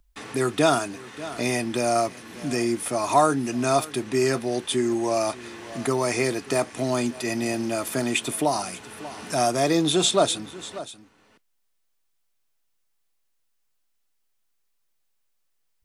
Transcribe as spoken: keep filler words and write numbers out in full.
they're done, and uh, they've uh, hardened enough to be able to uh, go ahead at that point and then uh, finish the fly. Uh, that ends this lesson.